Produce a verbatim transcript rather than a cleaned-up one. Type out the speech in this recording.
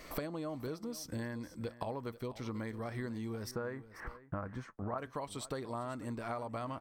family-owned business, and the, all of the filters are made right here in the U S A, uh, just right across the state line into Alabama.